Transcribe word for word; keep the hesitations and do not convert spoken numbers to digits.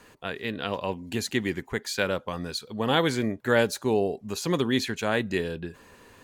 Uh, and I'll, I'll just give you the quick setup on this. When I was in grad school, the, some of the research I did